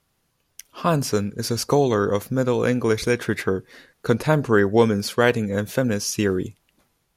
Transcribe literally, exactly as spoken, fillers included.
Hanson is a scholar of Middle English literature, contemporary women's writing and feminist theory.